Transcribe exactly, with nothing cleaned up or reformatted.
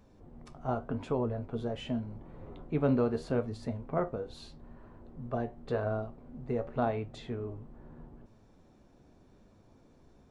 uh, control and possession, even though they serve the same purpose, but uh, they apply to